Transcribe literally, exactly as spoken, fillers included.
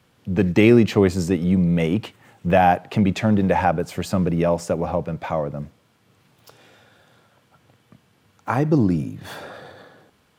the daily choices that you make that can be turned into habits for somebody else that will help empower them? I believe